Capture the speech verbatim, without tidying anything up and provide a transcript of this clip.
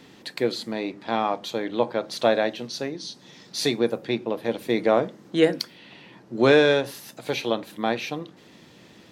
It gives me power to look at state agencies, see whether people have had a fair go. Yeah. With official information.